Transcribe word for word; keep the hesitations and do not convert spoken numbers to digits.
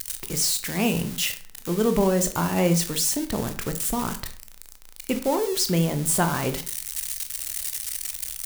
is strange." The little boy's eyes were scintillant with thought. "It warms me inside."